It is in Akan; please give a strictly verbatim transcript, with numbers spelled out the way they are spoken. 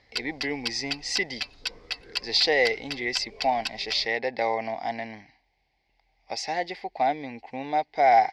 Ebi bere musin sidi. Dze hyɛ injiri si pon nhyehyɛe deda hɔ no anan. Ɔsagyefo Kwame Nkrumah pa